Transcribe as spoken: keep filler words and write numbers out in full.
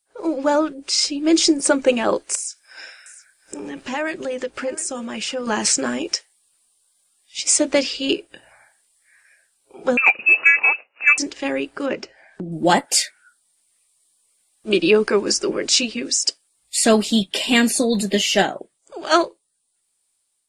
Well, she mentioned something else. Apparently the prince saw my show last night. She said that he... well, wasn't very good. What? Mediocre was the word she used. So he cancelled the show? Well,